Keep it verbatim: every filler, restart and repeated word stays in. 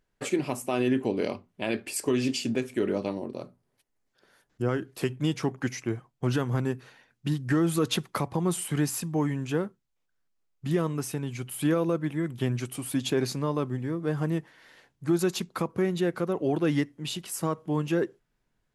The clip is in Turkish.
Üç gün hastanelik oluyor. Yani psikolojik şiddet görüyor adam orada. Ya tekniği çok güçlü. Hocam hani bir göz açıp kapama süresi boyunca bir anda seni jutsuya alabiliyor. Genjutsusu içerisine alabiliyor ve hani göz açıp kapayıncaya kadar orada yetmiş iki saat boyunca